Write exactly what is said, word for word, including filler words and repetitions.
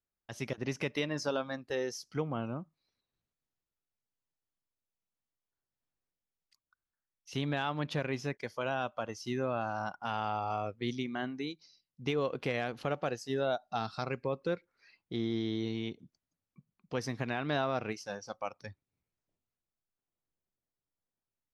La cicatriz que tiene solamente es pluma, ¿no? Sí, me daba mucha risa que fuera parecido a, a Billy Mandy. Digo, que fuera parecido a, a Harry Potter. Y pues en general me daba risa esa parte.